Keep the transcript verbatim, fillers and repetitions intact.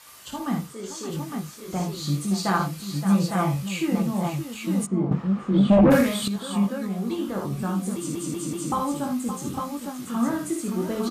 充满自信，但实际上内在怯懦、屈自。许多人许多努力地武装自己，包装自己，好让自己不被